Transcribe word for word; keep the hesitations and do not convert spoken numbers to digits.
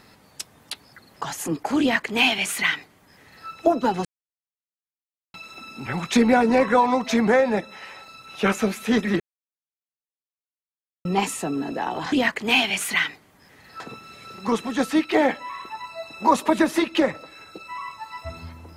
Kosin kurjak neve sram. Ubavo. Ne učim ja njega, on uči mene. Ja sam stidljiv. Ne sam nadala. Kurjak neve sram. Gospođa Sike! Gospođa Sike!